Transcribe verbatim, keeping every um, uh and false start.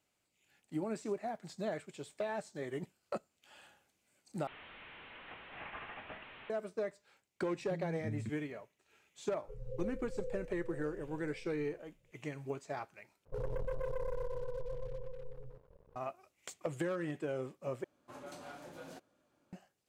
You want to see what happens next, which is fascinating. Not what happens next, go check out Andy's video. So let me put some pen and paper here, and we're going to show you again what's happening. Uh, a variant of, of